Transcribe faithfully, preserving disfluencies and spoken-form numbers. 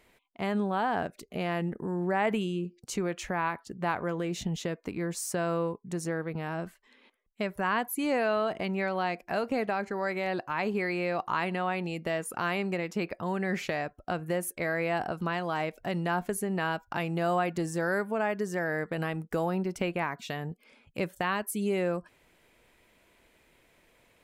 and loved and ready to attract that relationship that you're so deserving of. If that's you and you're like, okay, Doctor Morgan, I hear you. I know I need this. I am going to take ownership of this area of my life. Enough is enough. I know I deserve what I deserve and I'm going to take action. If that's you,